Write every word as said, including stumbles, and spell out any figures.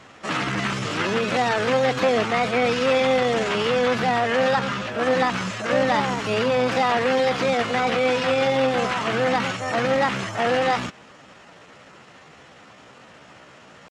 Use a ruler to measure you. Use a ruler, ruler, ruler. Use a ruler to measure you. A ruler, a ruler, a ruler.